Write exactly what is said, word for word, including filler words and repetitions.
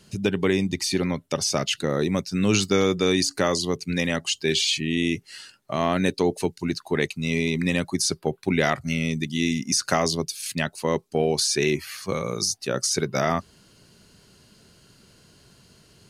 дали бъде индексирано от търсачка, имате нужда да изказват мнения, ако щеш, и а, не толкова политкоректни, мнения, които са по-полярни, да ги изказват в някаква по-сейф а, за тях среда.